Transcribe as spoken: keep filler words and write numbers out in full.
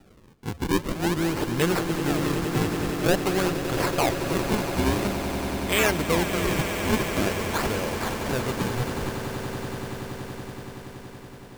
leaders, ministers, all the way to stop and those who themselves.